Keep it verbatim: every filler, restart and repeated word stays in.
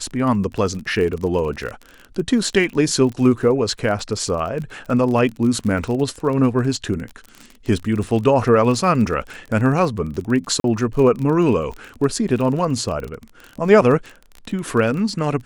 rocks beyond the pleasant shade of the loggia. The too stately silk lucca was cast aside, and the light loose mantle was thrown over his tunic. His beautiful daughter Alessandra and her husband, the Greek soldier-poet Marullo, were seated on one side of him. On the other, two friends, not